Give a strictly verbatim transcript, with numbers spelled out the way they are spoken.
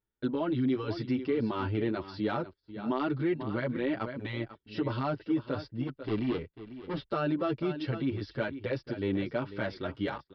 Melbourne university کے ماہر نفسیات مارگریٹ ویب نے اپنے شبہات کی تصدیق کے لیے اس طالبہ کی چھٹی حصہ کا ٹیسٹ لینے کا فیصلہ کیا۔